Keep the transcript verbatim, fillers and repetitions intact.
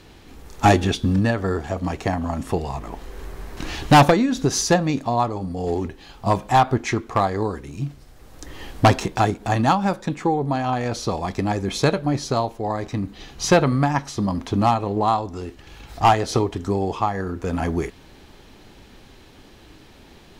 I just never have my camera on full auto. Now if I use the semi-auto mode of aperture priority, my, I, I now have control of my I S O. I can either set it myself or I can set a maximum to not allow the I S O to go higher than I wish.